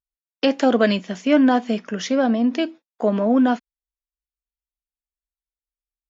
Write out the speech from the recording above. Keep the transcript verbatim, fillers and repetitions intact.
Esta urbanización nace exclusivamente como una